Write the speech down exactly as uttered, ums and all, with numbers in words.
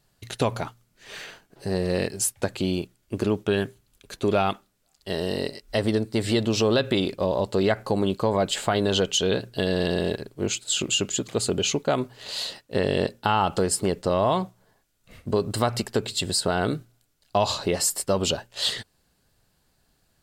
TikToka. Z takiej grupy, która ewidentnie wie dużo lepiej o, o to, jak komunikować fajne rzeczy. Już szybciutko sobie szukam. A, to jest nie to, bo dwa TikToki ci wysłałem. Och, jest, dobrze.